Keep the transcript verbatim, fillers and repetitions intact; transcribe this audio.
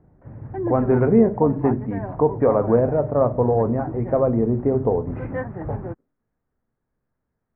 Quando il re acconsentì, scoppiò la guerra tra la Polonia e i cavalieri teutonici.